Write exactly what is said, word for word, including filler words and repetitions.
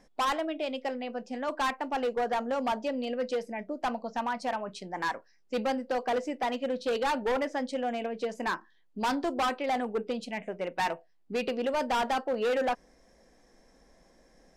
Parliament ఎన్నికల నేపథ్యంలో కాట్నంపల్లి గోదాంలో మద్యం నిల్వ చేసినట్టు తమకు సమాచారం వచ్చిందన్నారు. సిబ్బందితో కలిసి తనిఖీలు చేయగా గోనె సంచుల్లో నిల్వ చేసిన మందు బాటిళ్లను గుర్తించినట్లు తెలిపారు. వీటి విలువ దాదాపు ఏడు లక్షల